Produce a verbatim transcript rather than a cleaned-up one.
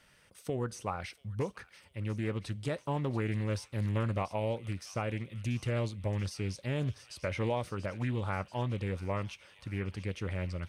forward slash book, and you'll be able to get on the waiting list and learn about all the exciting details, bonuses, and special offer that we will have on the day of launch to be able to get your hands on a